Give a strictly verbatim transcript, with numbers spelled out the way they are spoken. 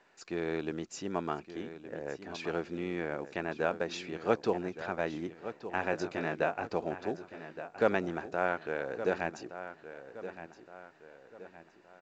Parce que le métier m'a manqué. Euh, quand je suis revenu euh, au Canada, ben, je suis retourné travailler à Radio-Canada à Toronto comme animateur euh, de radio.